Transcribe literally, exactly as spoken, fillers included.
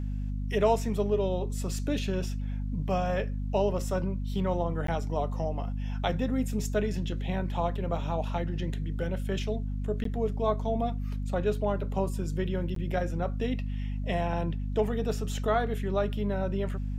It all seems a little suspicious, but all of a sudden he no longer has glaucoma. I did read some studies in Japan talking about how hydrogen could be beneficial for people with glaucoma, so I just wanted to post this video and give you guys an update. And don't forget to subscribe if you're liking uh, the information.